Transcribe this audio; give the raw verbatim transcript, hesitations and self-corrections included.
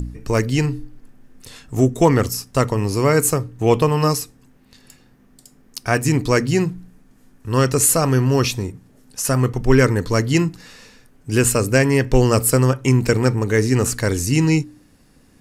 плагин WooCommerce, так он называется. Вот он у нас. Один плагин, но это самый мощный, самый популярный плагин для создания полноценного интернет-магазина с корзиной